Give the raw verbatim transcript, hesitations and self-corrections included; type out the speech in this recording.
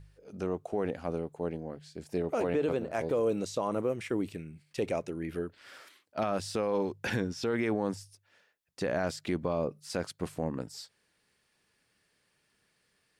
the recording, how the recording works. If they recording, a bit of an echo in the sauna, but I'm sure we can take out the reverb. Uh, so Sergey wants to ask you about sex performance.